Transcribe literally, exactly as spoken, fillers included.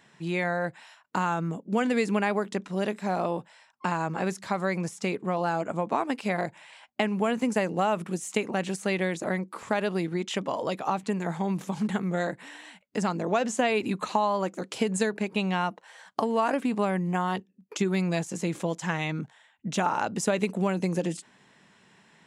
year. Um, one of the reasons when I worked at Politico, um, I was covering the state rollout of Obamacare. And one of the things I loved was state legislators are incredibly reachable. Like often their home phone number is on their website. You call, like their kids are picking up. A lot of people are not doing this as a full-time job. So I think one of the things that is